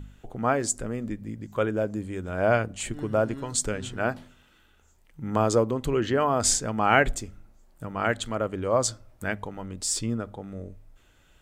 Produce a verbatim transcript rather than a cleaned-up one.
um pouco mais também de, de, de qualidade de vida. É dificuldade uhum, constante, uhum. né? Mas a odontologia é uma, é uma arte, é uma arte maravilhosa, né? Como a medicina, como